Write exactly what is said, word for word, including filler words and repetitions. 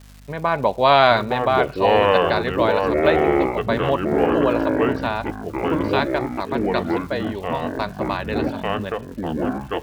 แม่บ้านบอกว่าแม่บ้านเขาจัดการเรียบร้อยแล้วครับไล่สิ่งสกปรกไปหมดตัวแล้วครับคุณลูกค้าคุณลูกค้าก็สามารถกลับขึ้นไปอยู่ห้องตามสบายได้แล้วครับเหมือน